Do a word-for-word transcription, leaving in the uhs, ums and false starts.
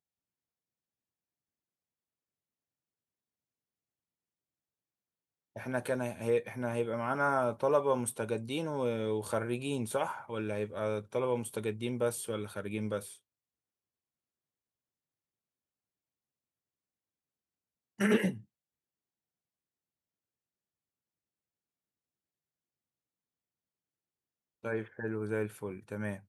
احنا كان هي... احنا هيبقى معانا طلبة مستجدين و- وخريجين، صح؟ ولا هيبقى طلبة مستجدين بس ولا خارجين بس؟ طيب، حلو زي الفل، تمام.